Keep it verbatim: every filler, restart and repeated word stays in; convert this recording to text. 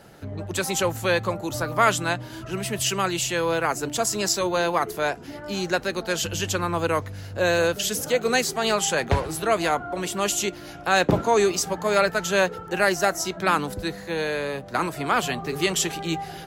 uczestniczą w konkursach. Ważne, żebyśmy trzymali się razem. Czasy nie są łatwe i dlatego też życzę na nowy rok wszystkiego najwspanialszego. Zdrowia, pomyślności, pokoju i spokoju, ale także realizacji planów, tych planów i marzeń, tych większych i